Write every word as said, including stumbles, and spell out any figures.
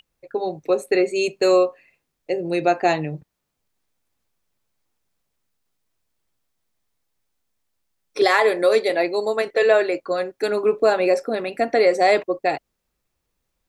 como un postrecito, es muy bacano. Claro, ¿no? Yo en algún momento lo hablé con, con un grupo de amigas, como a mí me encantaría esa época.